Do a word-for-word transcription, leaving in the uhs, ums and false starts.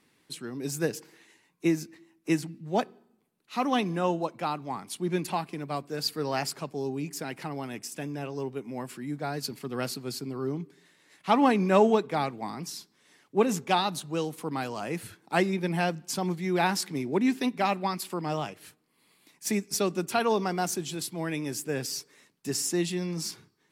this room is this, is, is what, how do I know what God wants? We've been talking about this for the last couple of weeks, and I kind of want to extend that a little bit more for you guys and for the rest of us in the room. How do I know what God wants? What is God's will for my life? I even had some of you ask me, what do you think God wants for my life? See, so the title of my message this morning is this, Decisions